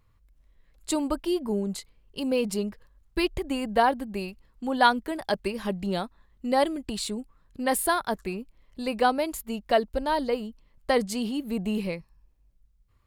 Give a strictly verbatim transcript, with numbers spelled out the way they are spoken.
ਚੁੰਬਕੀ ਗੂੰਜ ਇਮੇਜਿੰਗ ਪਿੱਠ ਦੇ ਦਰਦ ਦੇ ਮੁੱਲਾਂਕਣ ਅਤੇ ਹੱਡੀਆਂ, ਨਰਮ ਟਿਸ਼ੂ, ਨਸਾਂ ਅਤੇ ਲਿਗਾਮੈਂਟਸ ਦੀ ਕਲਪਨਾ ਲਈ ਤਰਜੀਹੀ ਵਿਧੀ ਹੈ।